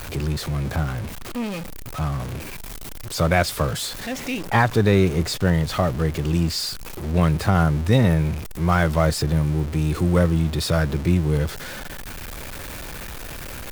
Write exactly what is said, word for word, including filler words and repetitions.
at least one time. Mm. Um, so that's first. That's deep. After they experience heartbreak at least one time, then my advice to them will be, whoever you decide to be with,